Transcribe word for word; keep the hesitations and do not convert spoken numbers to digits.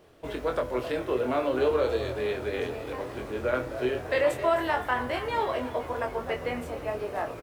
Un cincuenta por ciento de mano de obra de, de, de, de actividad. ¿Sí? ¿Pero es por la pandemia o, en, o por la competencia que ha llegado?